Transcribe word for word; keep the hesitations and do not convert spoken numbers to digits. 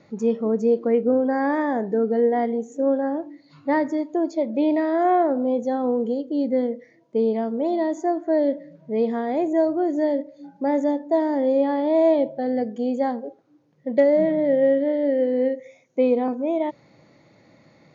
जे हो जे कोई गुना दो गल्ला नी सुना, राज तू छड्डी ना मैं जाऊंगी किधर, तेरा मेरा सफ़र रहा है जो गुजर, मज़ा तारे आए पर लगी जा डर, तेरा मेरा